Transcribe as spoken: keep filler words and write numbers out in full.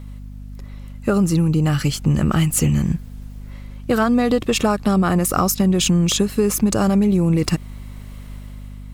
Hören Sie nun die Nachrichten im Einzelnen. Iran meldet Beschlagnahme eines ausländischen Schiffes mit einer Million Liter